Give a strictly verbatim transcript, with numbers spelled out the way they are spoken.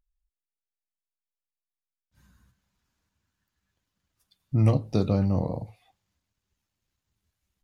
Not that I know of.